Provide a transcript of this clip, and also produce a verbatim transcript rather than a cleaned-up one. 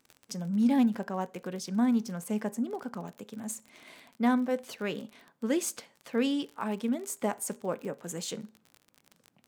の未来に関わってくるし、毎日の生活にも関わってきます。Number three, list three arguments that support your position.